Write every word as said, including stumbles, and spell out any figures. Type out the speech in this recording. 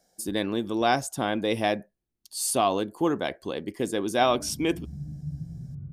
Incidentally, the last time they had solid quarterback play, because it was Alex Smith